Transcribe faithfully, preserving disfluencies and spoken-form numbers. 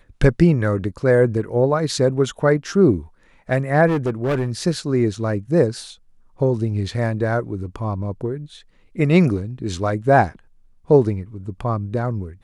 Peppino declared that all I said was quite true, and added that what in Sicily is like this, holding his hand out with the palm upwards, in England is like that, holding it with the palm downward.